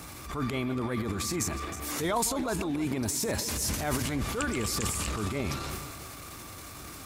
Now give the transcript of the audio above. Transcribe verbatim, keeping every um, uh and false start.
per game in the regular season. They also led the league in assists, averaging thirty assists per game.